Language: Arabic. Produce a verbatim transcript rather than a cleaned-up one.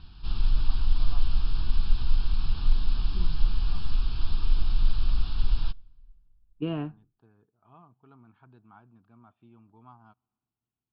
ياه! كانت آه كل ما نحدد ميعاد نتجمع فيه يوم جمعة